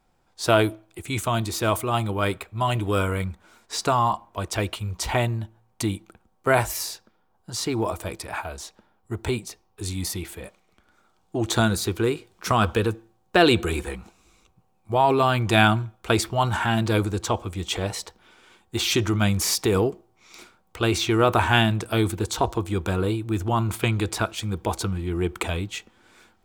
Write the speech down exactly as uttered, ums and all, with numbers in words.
So if you find yourself lying awake, mind whirring, start by taking ten deep breaths and see what effect it has. Repeat as you see fit. Alternatively, try a bit of belly breathing. While lying down, place one hand over the top of your chest. This should remain still. Place your other hand over the top of your belly with one finger touching the bottom of your rib cage.